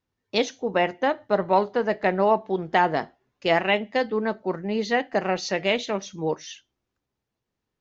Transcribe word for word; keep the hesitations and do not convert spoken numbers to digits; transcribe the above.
És coberta per volta de canó apuntada, que arrenca d'una cornisa que ressegueix els murs.